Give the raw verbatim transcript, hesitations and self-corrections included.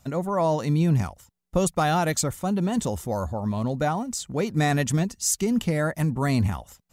and overall immune health. Postbiotics are fundamental for hormonal balance, weight management, skin care, and brain health.